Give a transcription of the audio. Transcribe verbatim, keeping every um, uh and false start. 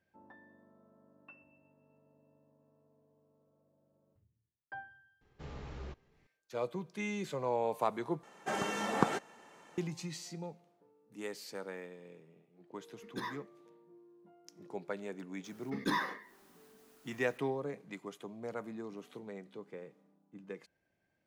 Ciao a tutti, sono Fabio Coppi. Felicissimo di essere in questo studio in compagnia di Luigi Bruni, ideatore di questo meraviglioso strumento che è il Dexter.